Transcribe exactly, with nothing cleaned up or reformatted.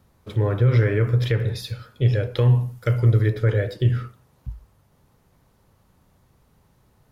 молодежи о ее потребностях или о том, как удовлетворять их.